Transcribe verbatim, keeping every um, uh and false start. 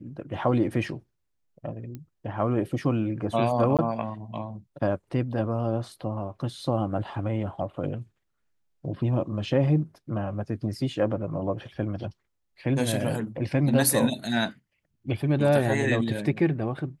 بيحاول يقفشه، يعني بيحاولوا يقفشوا اه الجاسوس دوت. اه اه اه. فبتبدأ بقى يا اسطى قصة ملحمية حرفيا، وفي م- مشاهد ما, ما تتنسيش أبدا والله في الفيلم ده. لا فيلم شكله حلو. الفيلم ده يا الناس، لان اسطى، انا الفيلم ده يعني متخيل لو ال- تفتكر ده واخد